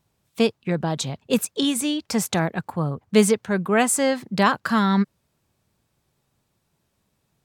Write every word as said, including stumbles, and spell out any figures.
fit your budget. It's easy to start a quote. Visit progressive dot com.